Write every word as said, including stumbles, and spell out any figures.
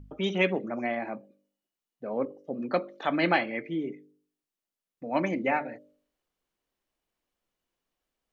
พี่จะให้ผมทำไงอะครับเดี๋ยวผมก็ทำให้ใหม่ไงพี่ผมว่าไม่เห็นยากเลย